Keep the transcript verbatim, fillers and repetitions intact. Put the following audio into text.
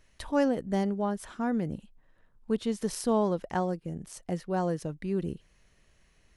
Toilet then wants harmony, which is the soul of elegance as well as of beauty.